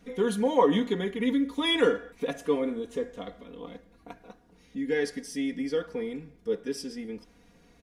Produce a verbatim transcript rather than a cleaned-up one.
There's more. You can make it even cleaner. That's going in the TikTok, by the way. You guys could see these are clean, but this is even